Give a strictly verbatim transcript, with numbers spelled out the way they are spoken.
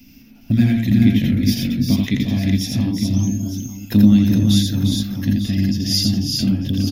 American Guitarist occupied its outline. Kaleidoscope contains a song titled